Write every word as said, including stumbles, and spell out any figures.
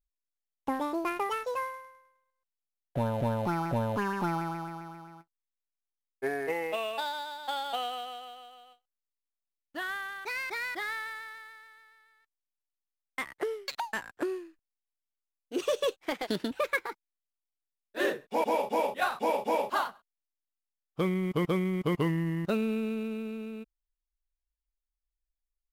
哼哼哼哼哼哼。